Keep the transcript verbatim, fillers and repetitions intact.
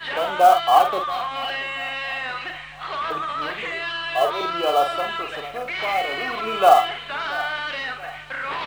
ಬಂದ ಆಟದ ಅರೇಬಿಯಾಳ ಸಂತೋಷಕ್ಕೆ ಪಾರವೇ ಇರಲಿಲ್ಲ.